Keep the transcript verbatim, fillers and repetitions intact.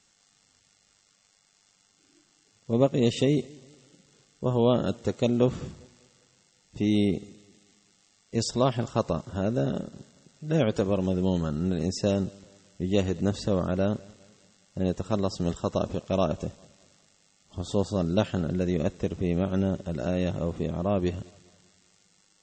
وبقي شيء وهو التكلف في إصلاح الخطأ. هذا لا يعتبر مذموما أن الإنسان يجاهد نفسه على أن يتخلص من الخطأ في قراءته، خصوصا اللحن الذي يؤثر في معنى الآية أو في إعرابها.